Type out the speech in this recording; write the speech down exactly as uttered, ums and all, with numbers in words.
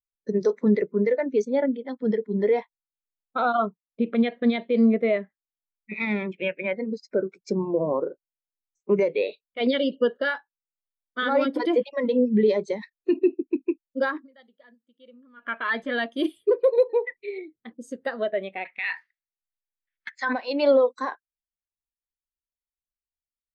bentuk bunder-bunder kan biasanya rengginang bunder-bunder ya. Oh, dipenyet-penyetin gitu ya. Hmm, dipenyet-penyetin terus baru dijemur. Udah deh. Kayaknya ribet, Kak. Mau ribet, jadi mending beli aja. Enggak, minta di- dikirim sama kakak aja lagi. Aku suka buatannya kakak. Sama ini loh, Kak.